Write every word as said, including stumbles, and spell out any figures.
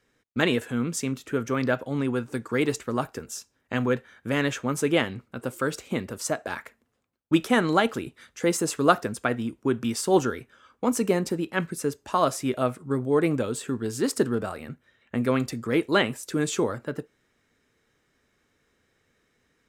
many of whom seemed to have joined up only with the greatest reluctance, and would vanish once again at the first hint of setback. We can likely trace this reluctance by the would-be soldiery once again to the Empress's policy of rewarding those who resisted rebellion and going to great lengths to ensure that the